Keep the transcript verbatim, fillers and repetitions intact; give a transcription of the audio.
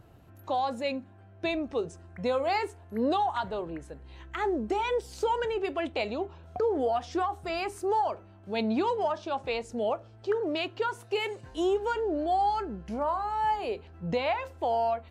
causing pimples. There is no other reason. And then so many people tell you to wash your face more. When you wash your face more, you make your skin even more dry. Therefore,